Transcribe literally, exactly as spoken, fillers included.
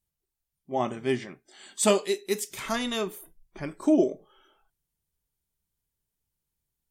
WandaVision. So it, it's kind of kind of cool.